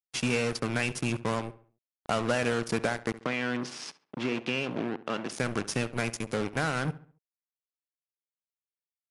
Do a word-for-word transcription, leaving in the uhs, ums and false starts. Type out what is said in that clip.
She has from nineteen from a letter to Doctor Clarence J. Gamble on December tenth, nineteen thirty-nine.